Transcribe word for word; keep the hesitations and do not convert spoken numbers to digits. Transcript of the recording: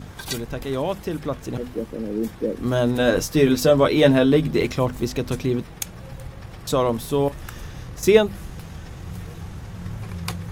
skulle tacka ja till platsen. Men eh, styrelsen var enhällig. Det är klart vi ska ta klivet, sa de. Så sent